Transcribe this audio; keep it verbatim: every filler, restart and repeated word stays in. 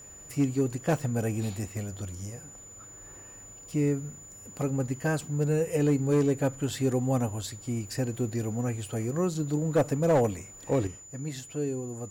θηρία ότι κάθε μέρα γίνεται η Θεία Λειτουργία και πραγματικά, ας πούμε, έλεγε, μου έλεγε κάποιος ιερομόναχος εκεί, ξέρετε ότι οι ιερομόναχοι στο Άγιον Όρος λειτουργούν κάθε μέρα όλοι. όλοι. Εμείς στο